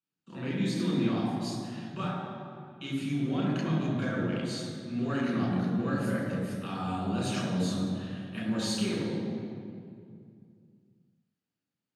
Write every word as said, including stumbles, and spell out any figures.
Well, maybe he's still in the office. But if you want to come up with better ways, more economical, more effective, uh, less troublesome, and more scalable,